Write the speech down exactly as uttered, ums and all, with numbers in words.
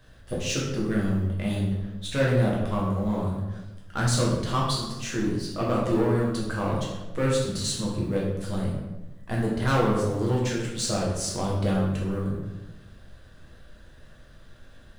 that shook the ground, and, starting out upon the lawn, I saw the tops of the trees about the Oriental College burst into smoky red flame, and the tower of the little church beside it slide down to ruin.